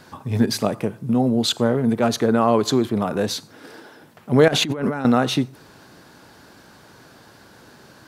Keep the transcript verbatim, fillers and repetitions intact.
And it's like a normal square room. And the guy's going, oh, it's always been like this. And we actually went around, and I actually